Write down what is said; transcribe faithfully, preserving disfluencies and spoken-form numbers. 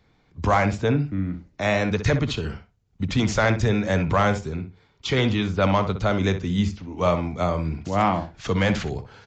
Bryanston, mm. and the temperature between Sandton and Bryanston changes the amount of time you let the yeast um, um, wow. ferment for.